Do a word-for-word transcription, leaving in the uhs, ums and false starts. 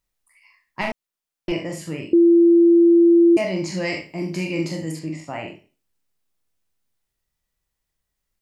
I'm it this week. Get into it and dig into this week's fight.